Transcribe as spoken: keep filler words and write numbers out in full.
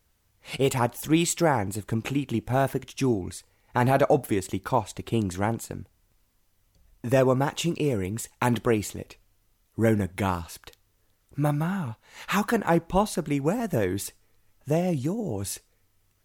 It had three strands of completely perfect jewels, and had obviously cost a king's ransom. There were matching earrings and bracelet. Rona gasped. "Mamma, how can I possibly wear those? They're yours."